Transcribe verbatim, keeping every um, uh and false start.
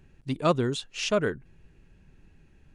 The others shuddered.